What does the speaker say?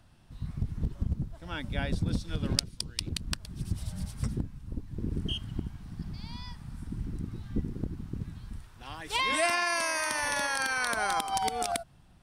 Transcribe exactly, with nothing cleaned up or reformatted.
Come on, guys, listen to the referee. Nice. Yeah! yeah!